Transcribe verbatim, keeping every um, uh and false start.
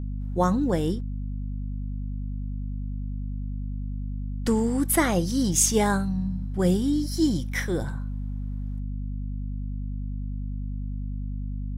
王维。独在异乡为异客，